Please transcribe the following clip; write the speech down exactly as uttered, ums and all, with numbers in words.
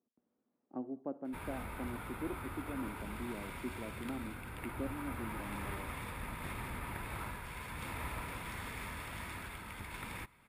Algú pot pensar que en el futur possiblement canvia el cicle econòmic i tornen a tindre un valor.